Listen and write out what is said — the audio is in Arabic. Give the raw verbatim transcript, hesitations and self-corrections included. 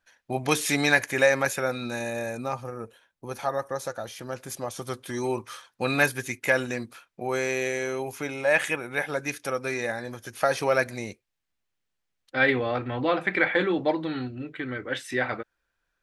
وتبص يمينك تلاقي مثلا آه، نهر، وبتحرك راسك على الشمال تسمع صوت الطيور والناس بتتكلم و... وفي الاخر الرحله دي افتراضيه، يعني ما بتدفعش ولا جنيه. ايوه الموضوع على فكره حلو، وبرضه ممكن ما يبقاش سياحه بس.